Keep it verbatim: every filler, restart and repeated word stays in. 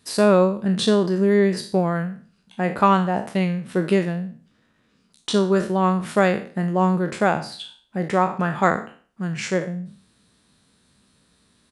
So, until delirious born, I con that thing forgiven, till with long fright and longer trust, I drop my heart unshriven.